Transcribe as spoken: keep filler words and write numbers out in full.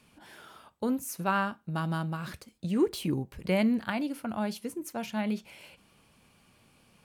Und zwar Mama macht YouTube. Denn einige von euch wissen es wahrscheinlich,